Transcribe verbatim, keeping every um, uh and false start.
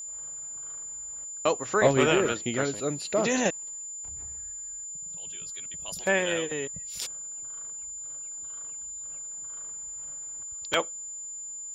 Oh, we're free. Oh, he did. He got it unstuck. He did it. Told you it was going to be possible hey. to get out. Nope.